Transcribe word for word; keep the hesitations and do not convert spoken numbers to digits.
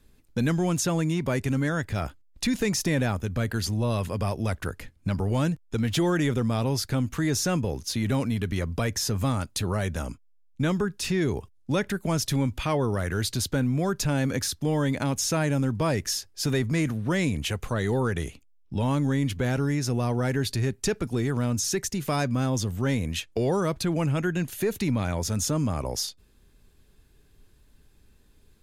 The number one selling e-bike in America. Two things stand out that bikers love about Lectric. Number one, the majority of their models come pre-assembled, so you don't need to be a bike savant to ride them. Number two, Lectric wants to empower riders to spend more time exploring outside on their bikes, so they've made range a priority. Long-range batteries allow riders to hit typically around sixty-five miles of range, or up to one hundred fifty miles on some models.